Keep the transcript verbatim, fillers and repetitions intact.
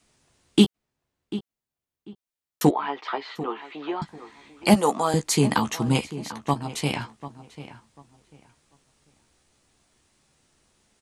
tooghalvtreds nul fire er nummeret til en automatisk båndoptager.